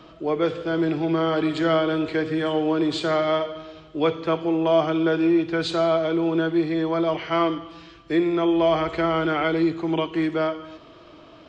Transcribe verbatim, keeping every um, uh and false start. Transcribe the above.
وبث منهما رجالا كثيرا ونساء واتقوا الله الذي تساءلون به والأرحام إن الله كان عليكم رقيبا